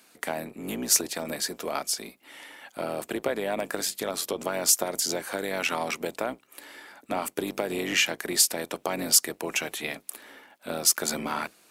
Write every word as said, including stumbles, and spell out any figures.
Taká nemysliteľnej situácii. V prípade Jána Krstiteľa sú to dvaja starci Zachariáš a Alžbeta, no a v prípade Ježiša Krista je to panenské počatie skrze